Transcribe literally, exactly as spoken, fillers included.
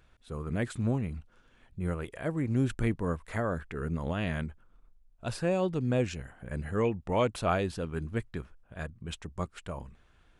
So the next morning, nearly every newspaper of character in the land assailed the measure and hurled broadsides of invective at Mister Buckstone.